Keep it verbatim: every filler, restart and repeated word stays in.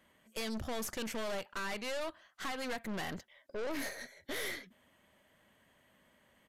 impulse control like I do, highly recommend.